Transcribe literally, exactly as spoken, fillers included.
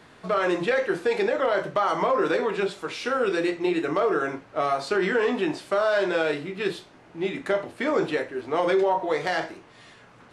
Buy an injector thinking they're going to have to buy a motor. They were just for sure that it needed a motor. And uh, sir, your engine's fine. Uh, you just need a couple fuel injectors. No, they walk away happy.